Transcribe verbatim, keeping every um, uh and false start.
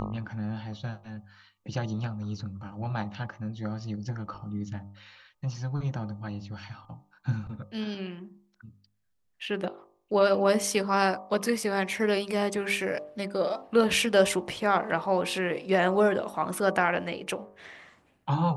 里面可能还算比较营养的一种吧。我买它可能主要是有这个考虑在，但其实味道的话也就还好。嗯，是的，我我喜欢我最喜欢吃的应该就是那个乐事的薯片儿，然后是原味儿的黄色袋儿的那一种。哦，